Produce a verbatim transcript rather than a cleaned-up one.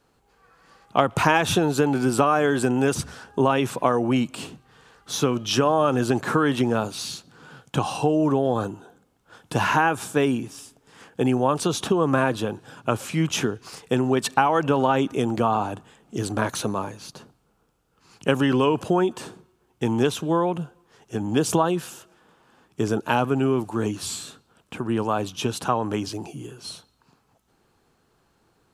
Our passions and the desires in this life are weak. So John is encouraging us to hold on, to have faith. And he wants us to imagine a future in which our delight in God is maximized. Every low point in this world, in this life, is an avenue of grace to realize just how amazing he is.